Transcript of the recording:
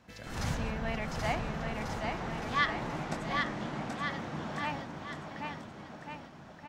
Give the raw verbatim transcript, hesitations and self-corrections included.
See you later today. See you later today. Yeah. Yeah. Yeah. Okay. Okay. Okay. Okay.